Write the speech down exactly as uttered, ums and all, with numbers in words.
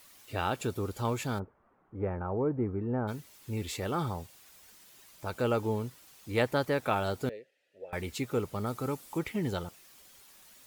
ह्या चतुर्थांशांत येणावळ देंविल्ल्यान निरशेलां हांव. ताका लागून येता त्या काळांतय वाडीची कल्पना करप कठीण जालां.